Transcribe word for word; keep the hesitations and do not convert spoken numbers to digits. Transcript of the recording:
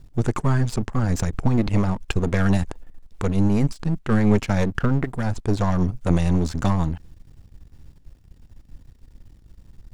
With a cry of surprise, I pointed him out to the baronet, but in the instant during which I had turned to grasp his arm, the man was gone.